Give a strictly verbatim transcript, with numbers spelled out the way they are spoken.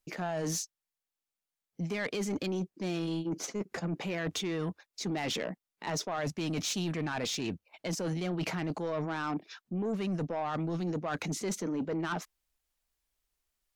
because there isn't anything to compare to, to measure as far as being achieved or not achieved. And so then we kind of go around moving the bar, moving the bar consistently, but not